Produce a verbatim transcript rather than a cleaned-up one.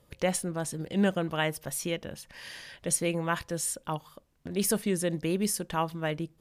dessen, was im Inneren bereits passiert ist. Deswegen macht es auch nicht so viel Sinn, Babys zu taufen, weil die